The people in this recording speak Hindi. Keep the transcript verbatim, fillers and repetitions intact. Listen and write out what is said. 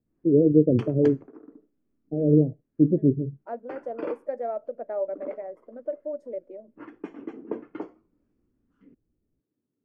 ये जो चलता है अगला पूछो पूछो अगला। चलो इसका जवाब तो पता होगा मेरे ख्याल से, मैं पर पूछ लेती हूँ।